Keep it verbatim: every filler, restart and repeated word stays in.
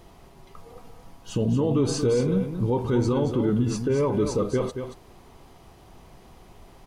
Son nom de scène représente le mystère de sa personne.